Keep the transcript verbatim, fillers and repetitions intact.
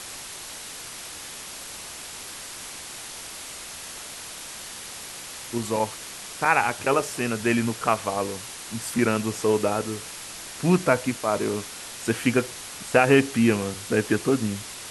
Os orcs. Cara, aquela cena dele no cavalo, inspirando os soldados. Puta que pariu. Você fica... Você arrepia, mano. Você arrepia todinho.